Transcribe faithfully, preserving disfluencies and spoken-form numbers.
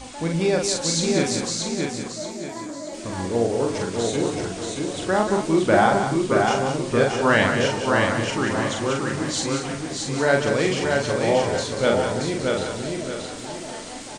When he had succeeded from the old orchard, Scrapper flew back, flew back on the dead branch, branch trees where he received congratulations, congratulations, feathers, feathers.